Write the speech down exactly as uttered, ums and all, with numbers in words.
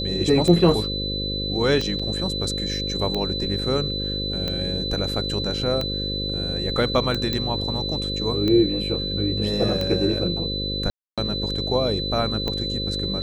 Mais j'ai eu confiance. Pro... Ouais, j'ai eu confiance parce que tu vas voir le téléphone, euh, t'as la facture d'achat, il euh, y a quand même pas mal d'éléments à prendre en compte, tu vois. Oui, bien sûr. Oui, t'achètes pas n'importe quel téléphone, quoi. T'achètes pas n'importe quoi et pas à n'importe qui parce que mal